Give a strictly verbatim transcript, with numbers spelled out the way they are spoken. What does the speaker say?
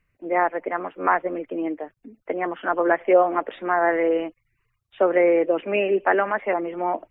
ya retiramos más de mil quinientas. Teníamos una población aproximada de sobre dos mil palomas y ahora mismo